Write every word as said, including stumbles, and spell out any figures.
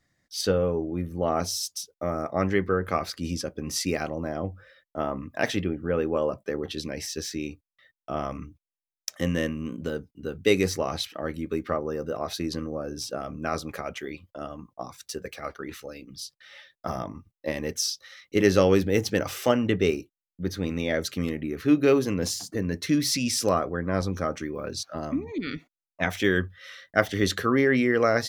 So we've lost uh, Andre Burakovsky. He's up in Seattle now, um, actually doing really well up there, which is nice to see. Um, and then the the biggest loss, arguably, probably of the offseason was um, Nazem Kadri um, off to the Calgary Flames. Um, and it's it has always been, it's been a fun debate between the Avs community of who goes in the in the two C slot where Nazem Kadri was. Um, mm. After after his career year last